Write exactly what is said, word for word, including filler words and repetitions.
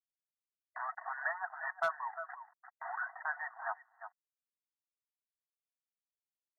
Votre mère n'est pas morte, vous le savez bien.